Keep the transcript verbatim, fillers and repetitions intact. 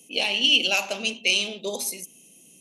E aí, lá também tem um doce